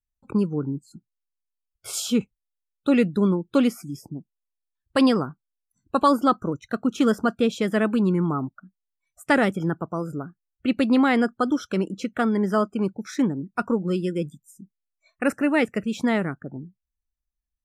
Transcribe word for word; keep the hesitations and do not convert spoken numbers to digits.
невольницу. Щи! То ли дунул, то ли свистнул. Поняла. Поползла прочь, как учила смотрящая за рабынями мамка. Старательно поползла, приподнимая над подушками и чеканными золотыми кувшинами округлые ягодицы, раскрываясь, как речная раковина.